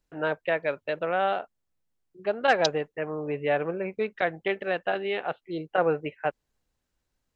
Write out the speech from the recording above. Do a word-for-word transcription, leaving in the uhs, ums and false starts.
ना क्या करते हैं, थोड़ा गंदा कर देते हैं मूवीज यार, मतलब कि कोई कंटेंट रहता नहीं है, अश्लीलता बस दिखाते